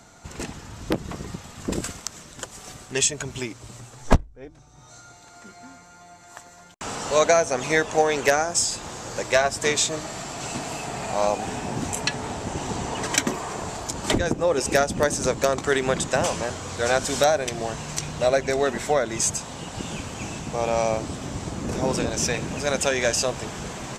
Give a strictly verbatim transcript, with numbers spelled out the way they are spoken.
Mission complete. Babe? Well guys, I'm here pouring gas at the gas station. Um, you guys notice gas prices have gone pretty much down, man. They're not too bad anymore. Not like they were before, at least. But uh, what was I gonna say? I was gonna tell you guys something.